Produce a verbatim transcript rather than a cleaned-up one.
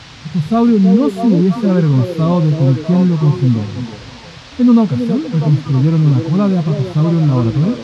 Saurio no se hubiese avergonzado de con quién lo confundió. En una ocasión reconstruyeron una cola de apatosaurio en laboratorio